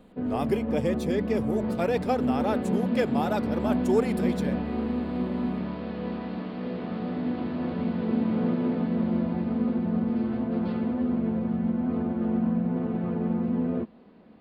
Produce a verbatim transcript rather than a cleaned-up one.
નાગરિક કહે છે કે હું ખરેખર નારાજ છું કે મારા ઘરમાં ચોરી થઈ છે.